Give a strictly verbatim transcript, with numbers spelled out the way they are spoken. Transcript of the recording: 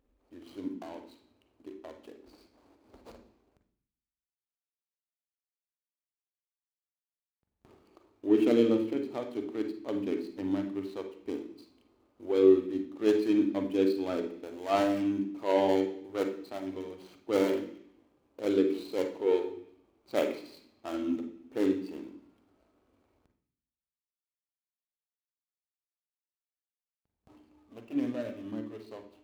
you zoom out the objects. We shall illustrate how to create objects in Microsoft Paint. We'll be creating objects like the line, curve, rectangle, square, ellipse, circle, text, and painting. Making a line in Microsoft